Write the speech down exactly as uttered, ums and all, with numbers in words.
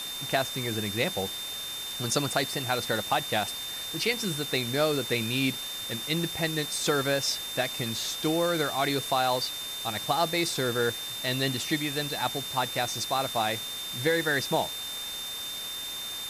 podcasting as an example, when someone types in how to start a podcast, the chances that they know that they need an independent service that can store their audio files on a cloud-based server and then distribute them to Apple Podcasts and Spotify, very, very small.